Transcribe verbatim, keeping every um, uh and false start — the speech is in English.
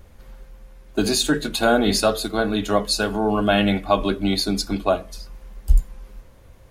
The district attorney subsequently dropped several remaining public nuisance complaints.